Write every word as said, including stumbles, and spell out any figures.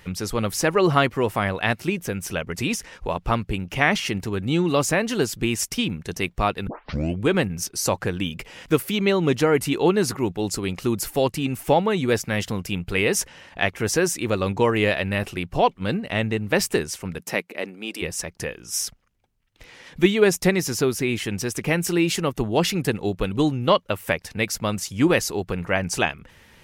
is one of several high-profile athletes and celebrities who are pumping cash into a new Los Angeles-based team to take part in the Women's Soccer League. The female majority owners group also includes fourteen former U S national team players, actresses Eva Longoria and Natalie Portman, and investors from the tech and media sectors. The U S Tennis Association says the cancellation of the Washington Open will not affect next month's U S Open Grand Slam.